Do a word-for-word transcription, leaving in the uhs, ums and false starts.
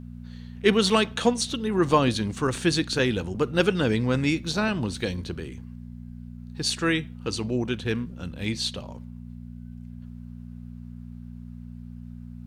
It was like constantly revising for a physics A-level, but never knowing when the exam was going to be. History has awarded him an A star.